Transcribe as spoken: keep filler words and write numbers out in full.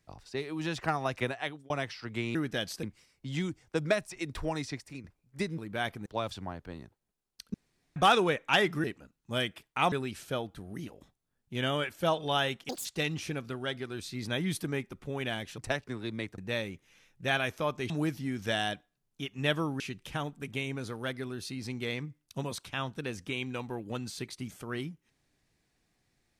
It was just kind of like an one extra game. I agree with that thing. You, the Mets in twenty sixteen didn't really back in the playoffs, in my opinion. By the way, I agree, man. Like, I really felt real. You know, it felt like an extension of the regular season. I used to make the point, actually, technically make the day, that I thought they with you that it never should count the game as a regular season game, almost count it as game number one sixty-three.